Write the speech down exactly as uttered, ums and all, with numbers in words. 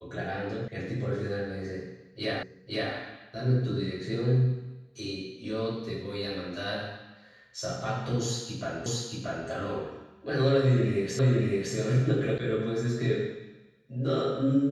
aclarando, el tipo al final me dice, ya, ya, dame tu dirección y yo te voy a mandar zapatos y, pan- y pantalón. Bueno, no le di mi dirección, no le di mi dirección, no creo, pero pues es que no.